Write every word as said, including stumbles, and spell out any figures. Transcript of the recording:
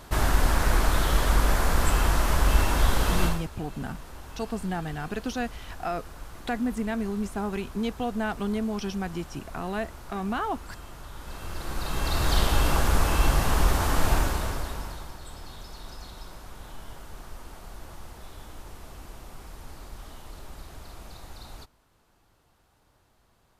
Neplodná. Čo to znamená? Pretože uh, tak medzi nami ľuďmi sa hovorí neplodná, no nemôžeš mať deti. Ale uh, málo kto.